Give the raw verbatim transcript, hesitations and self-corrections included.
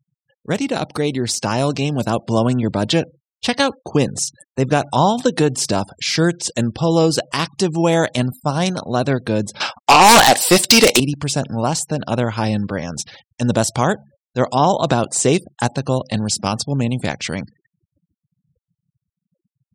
Ready to upgrade your style game without blowing your budget? Check out Quince. They've got all the good stuff, shirts and polos, activewear, and fine leather goods, all at fifty to eighty percent less than other high-end brands. And the best part? They're all about safe, ethical, and responsible manufacturing.